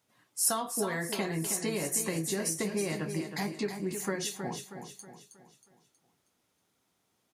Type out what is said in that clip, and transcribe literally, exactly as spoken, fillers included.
Software can instead stay just ahead of the active refresh point.